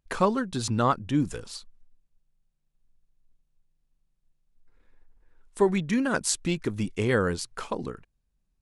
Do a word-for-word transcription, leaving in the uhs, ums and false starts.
Color does not do this. For we do not speak of the air as colored,